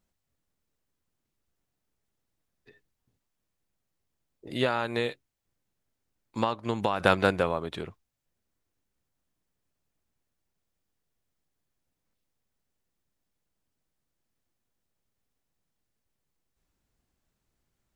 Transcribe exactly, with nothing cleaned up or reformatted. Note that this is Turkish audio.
Yani Magnum bademden devam ediyorum.